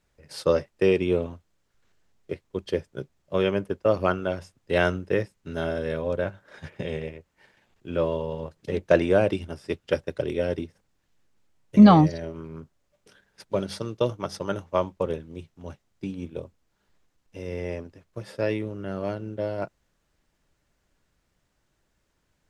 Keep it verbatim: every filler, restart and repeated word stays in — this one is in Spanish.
Soda Stereo, escuché, obviamente todas bandas de antes, nada de ahora. Eh, los eh, Caligaris, no sé si escuchaste Caligaris. No, Em, bueno, son todos más o menos van por el mismo estilo. Em, después hay una banda